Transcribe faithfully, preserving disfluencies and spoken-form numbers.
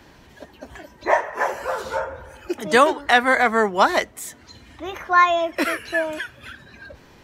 Don't ever, ever what? Be quiet, teacher.